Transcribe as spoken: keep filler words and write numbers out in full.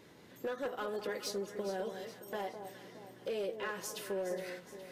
not have all the directions below, but it asked for